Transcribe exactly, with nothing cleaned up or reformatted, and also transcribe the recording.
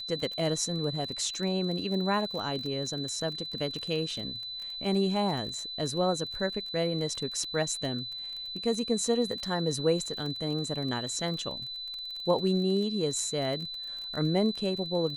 expected that Edison would have extreme and even radical ideas on the subject of education, and he has, as well as a perfect readiness to express them, because he considers that time is wasted on things that are not essential. What we need, he has said, are men capable of